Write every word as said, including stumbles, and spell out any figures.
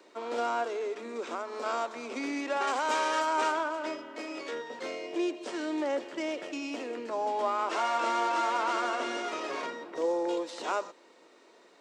流れる花びら見つめているのは